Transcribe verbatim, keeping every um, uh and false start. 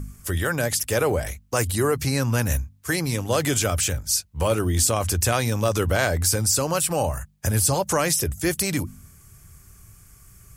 For your next getaway, like European linen, premium luggage options, buttery soft Italian leather bags, and so much more. And it's all priced at fifty to